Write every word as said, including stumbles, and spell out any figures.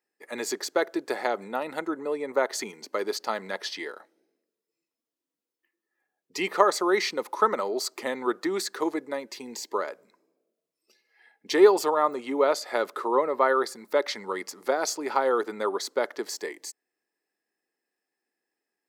and is expected to have nine hundred million vaccines by this time next year. Decarceration of criminals can reduce COVID nineteen spread. Jails around the U S have coronavirus infection rates vastly higher than their respective states.